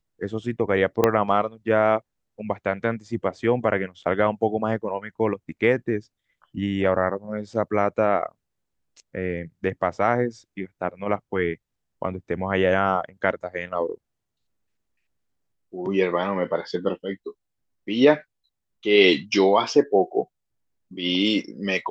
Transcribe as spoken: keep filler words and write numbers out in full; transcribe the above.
Eso sí, tocaría programarnos ya con bastante anticipación para que nos salga un poco más económico los tiquetes y ahorrarnos esa plata eh, de pasajes y gastárnoslas pues cuando estemos allá en Cartagena, bro. Uy, hermano, me parece perfecto. Pilla que yo hace poco vi, me